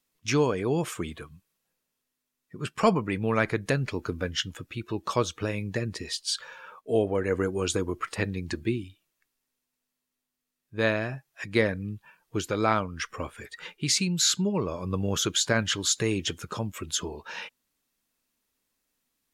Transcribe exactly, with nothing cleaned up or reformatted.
joy or freedom. It was probably more like a dental convention for people cosplaying dentists, or whatever it was they were pretending to be. There, again, was the lounge prophet. He seemed smaller on the more substantial stage of the conference hall.